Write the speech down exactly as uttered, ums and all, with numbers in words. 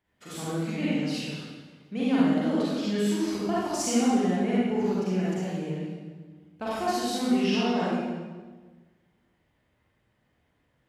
faut s'en occuper bien sûr. Mais il y en a d'autres qui ne souffrent pas forcément de la même pauvreté matérielle. Parfois ce sont des gens avec